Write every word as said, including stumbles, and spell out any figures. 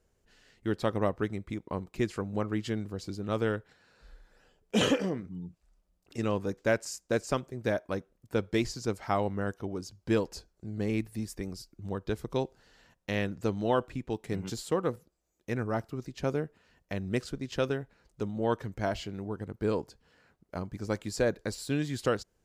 You were talking about bringing people, um, kids from one region versus another. mm-hmm. You know, like that's that's something that like the basis of how America was built made these things more difficult. And the more people can mm-hmm. just sort of interact with each other and mix with each other, the more compassion we're going to build. Um, because like you said, as soon as you start